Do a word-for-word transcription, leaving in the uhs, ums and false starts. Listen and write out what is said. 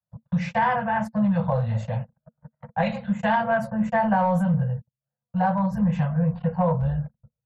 تو شهر بحث کنیم یا خارج از شهر؟ اگه تو شهر بحث کنیم، شهر لوازم داره. لوازمش هم ببین کتابه،